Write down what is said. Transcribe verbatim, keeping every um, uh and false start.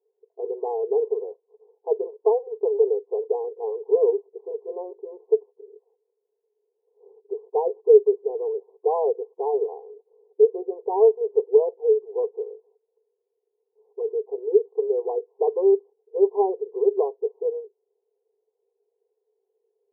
and environmentalists have been fighting for limits on downtown growth since the nineteen sixties. The skyscrapers not only star the skyline, they bring in thousands of well-paid workers. When they commute from their white suburbs, their cars gridlock the city.